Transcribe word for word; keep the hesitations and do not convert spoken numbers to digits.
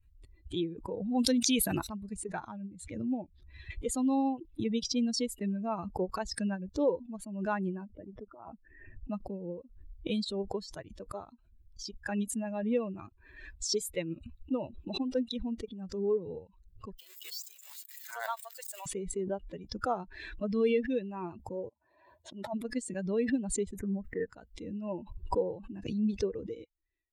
っていう、こう本当に小さなタンパク質があるんですけども、でその指キチンのシステムがこうおかしくなると、まあ、そのがんになったりとか、まあ、こう炎症を起こしたりとか疾患につながるようなシステムの、まあ、本当に基本的なところをこう研究しています。タンパク質の生成だったりとか、まあ、どういうふうなこうそのタンパク質がどういうふうな性質を持っているかっていうのをこうなんかインビトロで